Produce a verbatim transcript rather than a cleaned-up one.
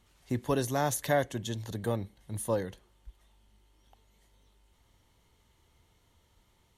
He put his last cartridge into the gun and fired.